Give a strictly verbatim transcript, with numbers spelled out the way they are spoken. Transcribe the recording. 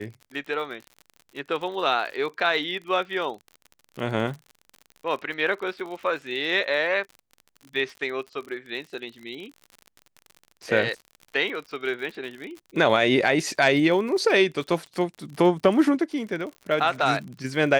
Literalmente. Então vamos lá. Eu caí do avião. Aham. Uhum. Bom, a primeira coisa que eu vou fazer é ver se tem outros sobreviventes além de mim. Certo. É, tem outro sobrevivente além de mim? Não, aí, aí, aí eu não sei. Tô, tô, tô, tô, tamo junto aqui, entendeu? Pra ah, tá. desvendar